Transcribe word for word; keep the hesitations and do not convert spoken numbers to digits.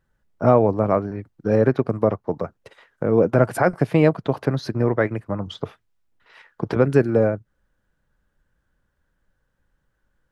اه والله العظيم، ده يا ريته كان برك والله. هو ده انا كنت ساعات، كان في ايام كنت واخد فيها نص جنيه وربع جنيه كمان يا مصطفى. كنت بنزل.